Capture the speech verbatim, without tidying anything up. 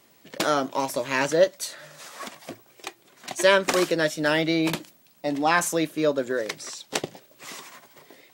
um, also has it. Sam Fleek in nineteen ninety. And lastly, Field of Dreams.